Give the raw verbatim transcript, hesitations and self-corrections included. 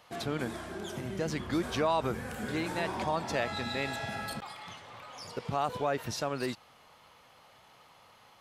Toonen, and he does a good job of getting that contact and then the pathway for some of these